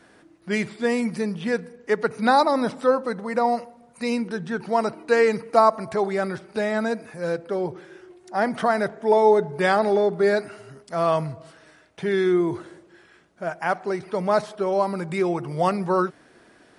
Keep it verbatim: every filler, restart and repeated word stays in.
these things, and just, if it's not on the surface, we don't seem to just want to stay and stop until we understand it. Uh, so I'm trying to slow it down a little bit um, to uh, aptly so much so I'm going to deal with one verse.